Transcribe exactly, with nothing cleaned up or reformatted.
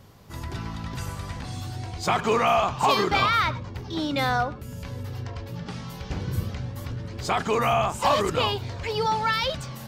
Sakura Haruno. Too bad, Ino. Sakura Haruno. Sasuke, are you all right?